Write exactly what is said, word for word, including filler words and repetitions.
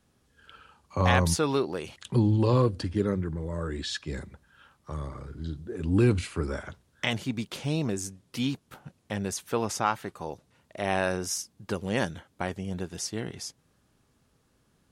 Um, Absolutely. Love to get under Mollari's skin. Uh, it lived for that. And he became as deep and as philosophical as Delenn by the end of the series.